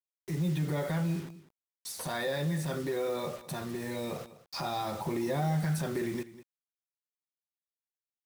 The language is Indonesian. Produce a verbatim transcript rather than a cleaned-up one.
ini juga kan saya ini sambil sambil uh, kuliah kan sambil ini